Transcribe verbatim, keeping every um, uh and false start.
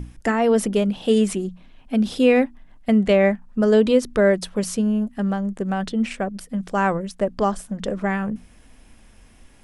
sky was again hazy, and here and there melodious birds were singing among the mountain shrubs and flowers that blossomed around.